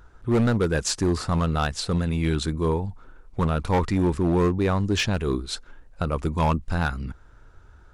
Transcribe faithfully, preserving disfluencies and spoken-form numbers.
Remember that still summer night so many years ago, when I talked to you of the world beyond the shadows, and of the god Pan?